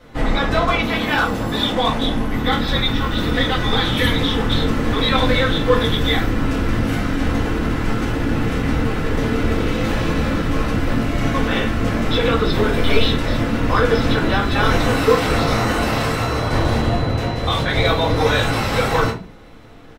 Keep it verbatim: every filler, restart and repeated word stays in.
We've got no way to take it out. This is Walsh. We've got to send in troops to take out the last jamming source. We'll need all the air support that we get. Oh man, check out those fortifications. Artemis turned downtown into a fortress. I'm picking up multiple hits. Good work.